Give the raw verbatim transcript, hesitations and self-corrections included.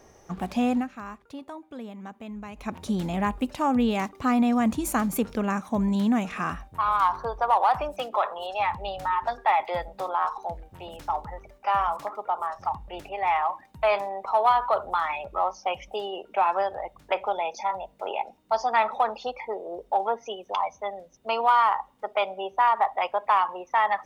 ประเทศนะคะที่ต้องเปลี่ยนมาเป็นใบขับขี่ในรัฐวิกตอเรียภายในวันที่สามสิบตุลาคมนี้หน่อยค่ะค่ะคือจะบอกว่าจริงๆกฎนี้เนี่ยมีมาตั้งแต่เดือนตุลาคมปีสองพันสิบเก้าก็คือประมาณสองปีที่แล้วเป็นเพราะว่ากฎหมาย Road Safety Driver Regulation เนี่ยเปลี่ยนเพราะฉะนั้นคนที่ถือ Overseas License ไม่ว่าจะเป็นวีซ่าแบบใดก็ตามวีซ่านัก